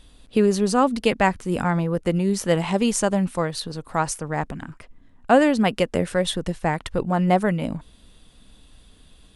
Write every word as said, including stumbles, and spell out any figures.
He was resolved to get back to the army with the news that a heavy southern force was across the Rappahannock. Others might get there first with the fact, but one never knew.